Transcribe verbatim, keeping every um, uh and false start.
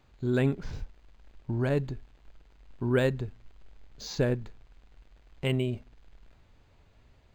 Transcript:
length, red, red, said, any.